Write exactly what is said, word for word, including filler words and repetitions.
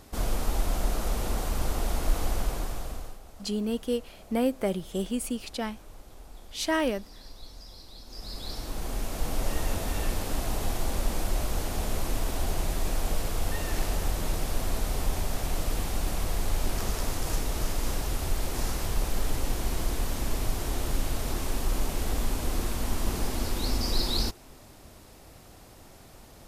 जीने के नए तरीके ही सीख जाएं। शायद